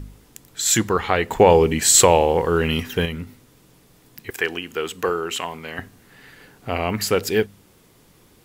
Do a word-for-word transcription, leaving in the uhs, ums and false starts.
super high quality saw or anything if they leave those burrs on there. Um, so that's it